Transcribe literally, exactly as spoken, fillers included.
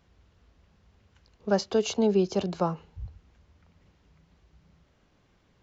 восточный ветер два